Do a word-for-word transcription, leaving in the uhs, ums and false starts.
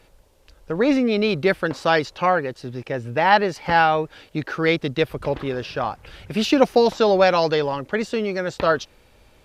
The reason you need different sized targets is because that is how you create the difficulty of the shot. If you shoot a full silhouette all day long, pretty soon you're going to start